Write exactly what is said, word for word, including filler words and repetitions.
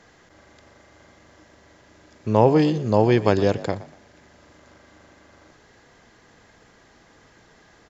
новый новый валерка